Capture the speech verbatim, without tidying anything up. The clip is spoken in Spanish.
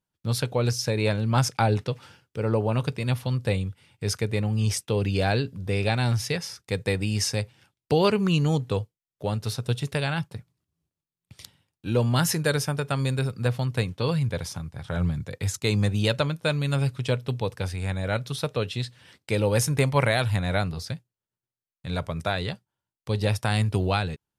No sé cuál sería el más alto, pero lo bueno que tiene Fontaine es que tiene un historial de ganancias que te dice por minuto cuántos satoshis te ganaste. Lo más interesante también de, de Fontaine, todo es interesante realmente, es que inmediatamente terminas de escuchar tu podcast y generar tus satoshis, que lo ves en tiempo real generándose en la pantalla, pues ya está en tu wallet.